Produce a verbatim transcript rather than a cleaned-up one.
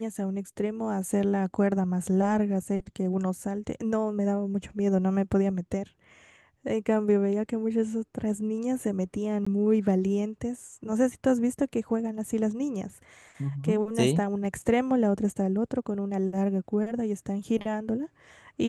a un extremo, hacer la cuerda más larga, hacer que uno salte. No, me daba mucho miedo, no me podía meter. En cambio, veía que muchas otras niñas se metían muy valientes. No sé si tú has visto que juegan así las niñas, que Ujú. una está Sí, a un extremo, la otra está al otro con una larga cuerda y están girándola. Y